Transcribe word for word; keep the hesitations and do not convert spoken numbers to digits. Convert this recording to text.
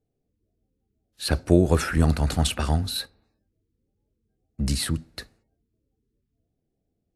sa peau refluant en transparence, dissoute.